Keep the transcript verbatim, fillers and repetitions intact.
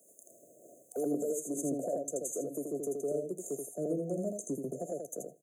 Im restlichen Klartext entwickelte der Begriff einen normativen Charakter.